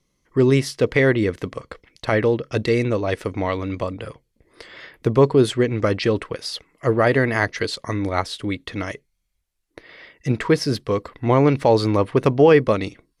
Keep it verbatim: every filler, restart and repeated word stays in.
released a parody of the book, titled A Day in the Life of Marlon Bundo. The book was written by Jill Twiss, a writer and actress on Last Week Tonight. In Twiss's book, Marlon falls in love with a boy bunny,